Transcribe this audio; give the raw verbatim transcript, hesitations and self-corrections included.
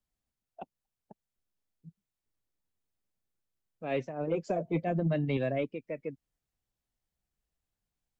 भाई साहब एक साथ पीटा तो मन नहीं भरा, एक एक करके।